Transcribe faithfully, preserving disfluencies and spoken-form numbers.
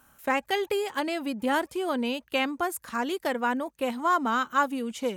Faculty અને વિદ્યાર્થીઓને campus ખાલી કરવાનું કહેવામાં આવ્યું છે.